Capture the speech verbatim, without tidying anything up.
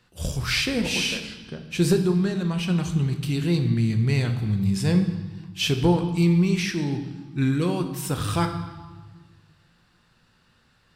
חושש, שזה דומה למה שאנחנו מכירים מימי הקומוניזם, שבו אם מישהו לא צחק